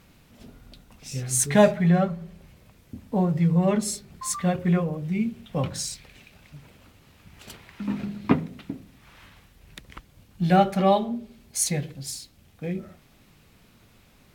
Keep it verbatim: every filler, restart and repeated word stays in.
Scapula of the horse, scapula of the ox. Lateral surface. Okay.